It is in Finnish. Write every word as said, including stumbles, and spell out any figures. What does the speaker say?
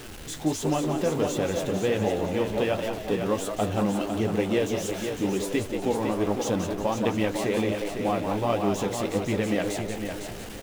Syyskuussa maailman terveysjärjestön W H O:n johtaja Tedros Adhanom Ghebreyesus julisti koronaviruksen pandemiaksi eli maailmanlaajuiseksi epidemiaksi.